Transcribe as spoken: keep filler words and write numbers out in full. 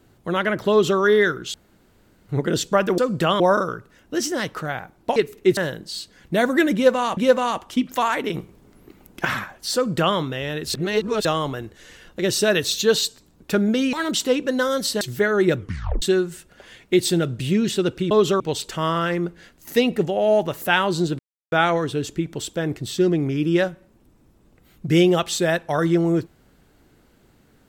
We're not going to close our ears. We're going to spread the so dumb word. Listen to that crap. It, it's sense. Never going to give up. Give up. Keep fighting. God, it's so dumb, man. It's man, it was dumb. And like I said, it's just, to me, Barnum statement nonsense. It's very abusive. It's an abuse of the people's time. Think of all the thousands of hours those people spend consuming media, being upset, arguing with